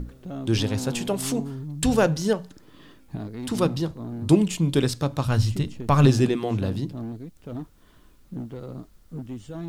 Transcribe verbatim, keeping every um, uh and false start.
de gérer ça, tu t'en fous, tout va bien. Tout va bien. Donc tu ne te laisses pas parasiter par les éléments de la vie.